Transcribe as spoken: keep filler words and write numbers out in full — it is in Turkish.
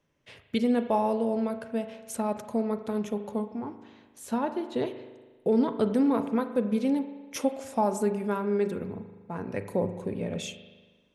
Birine bağlı olmak ve sadık olmaktan çok korkmam. Sadece ona adım atmak ve birine çok fazla güvenme durumu bende korkuyu yaraş